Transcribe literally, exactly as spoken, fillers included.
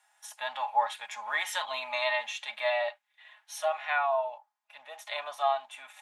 Spindle Horse, which recently managed to get, somehow convinced Amazon to